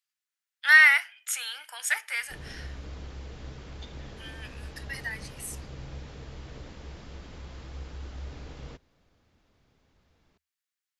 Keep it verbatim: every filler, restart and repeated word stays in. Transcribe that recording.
É, sim, com certeza. Hum, muito verdade isso.